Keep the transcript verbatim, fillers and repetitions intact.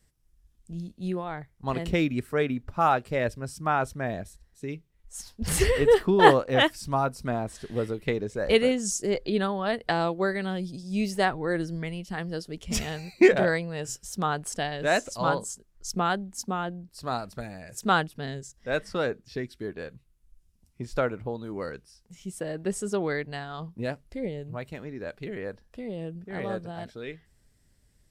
Y- you are. I'm on and- a Katie Frady podcast. My Smod Smashed. See? It's cool if Smod Smashed was okay to say. It but. is. It, you know what? Uh, we're going to use that word as many times as we can yeah. during this Smodstaz. That's Smod, all. Smod, Smod. Smod Smashed. Smod Smashed. That's what Shakespeare did. He started whole new words. He said, this is a word now. Yeah. Period. Why can't we do that? Period. Period. Period. I love that. Actually.